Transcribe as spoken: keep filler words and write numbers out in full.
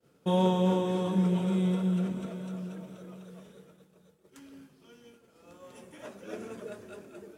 آمین.